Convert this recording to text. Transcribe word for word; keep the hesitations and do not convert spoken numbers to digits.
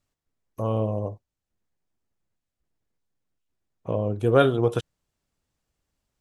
اه. اه، جبال